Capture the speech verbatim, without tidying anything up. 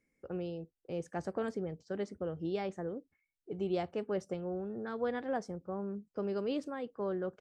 a mi escaso conocimiento sobre psicología y salud, diría que pues tengo una buena relación con, conmigo misma y con lo